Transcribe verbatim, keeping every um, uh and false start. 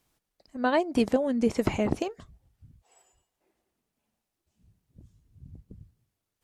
Amɣid n yibawen deg tebḥirt-im?